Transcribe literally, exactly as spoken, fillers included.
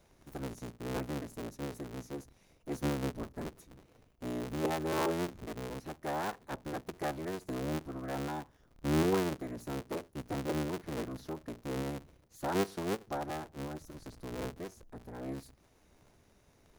Entonces, la investigación de servicios es muy importante. El día de hoy venimos acá a platicarles de un programa muy interesante y también muy generoso que tiene Samsung para nuestros estudiantes a través